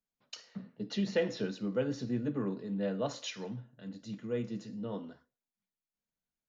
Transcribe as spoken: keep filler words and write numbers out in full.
The two censors were relatively liberal in their lustrum and degraded none.